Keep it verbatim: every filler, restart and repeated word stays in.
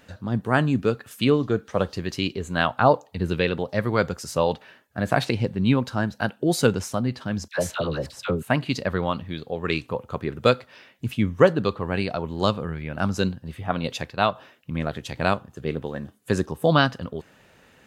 My brand new book, Feel Good Productivity, is now out. It is available everywhere books are sold, and it's actually hit the New York Times and also the Sunday Times bestseller list. So thank you to everyone who's already got a copy of the book. If you've read the book already, I would love a review on Amazon. And if you haven't yet checked it out, you may like to check it out. It's available in physical format and all.